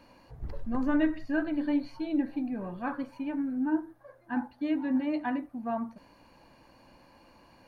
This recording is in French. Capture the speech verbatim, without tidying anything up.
Dans un épisode, il réussit une figure rarissime, un pied de nez à l'épouvante.